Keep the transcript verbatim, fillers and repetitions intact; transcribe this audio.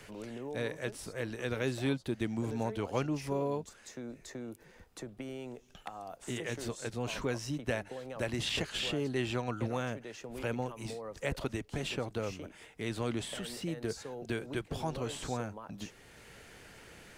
Elle, elle, elle résulte des mouvements de renouveau. Et elles ont, elles ont choisi d'aller chercher les gens loin, vraiment être des pêcheurs d'hommes. Et ils ont eu le souci de, de, de prendre soin du,